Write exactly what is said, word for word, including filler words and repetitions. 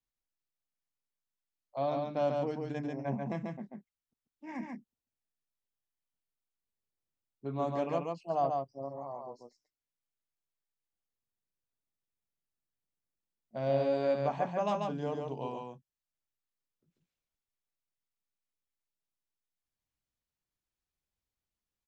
اه انت فوق الدنيا. ما جربتش العب بصراحة بس. أه بحب العب بلياردو اه.